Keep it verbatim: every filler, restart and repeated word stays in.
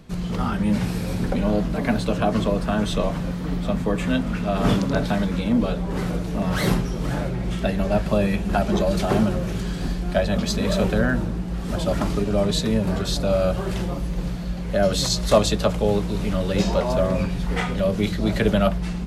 No, I mean, you know, that, that kind of stuff happens all the time, so it's unfortunate um, that time in the game, but um, that you know that play happens all the time, and guys make mistakes out there, myself included, obviously, and just uh, yeah, it was it's obviously a tough goal, you know, late, but um, you know we we could have been up